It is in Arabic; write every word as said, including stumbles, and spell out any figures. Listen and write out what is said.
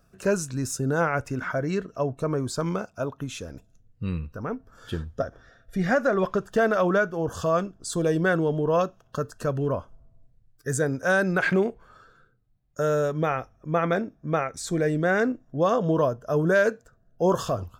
مركز لصناعة الحرير أو كما يسمى القيشاني. مم. تمام؟ جميل. طيب في هذا الوقت كان أولاد أورخان سليمان ومراد قد كبرا. إذن الآن نحن مع مع من؟ مع سليمان ومراد أولاد أورخان.